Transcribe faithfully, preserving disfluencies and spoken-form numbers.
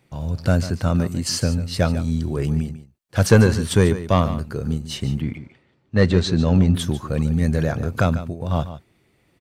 哦，但是他们一生相依为命，他真的是最棒的革命情侣，那就是农民组合里面的两个干部哈。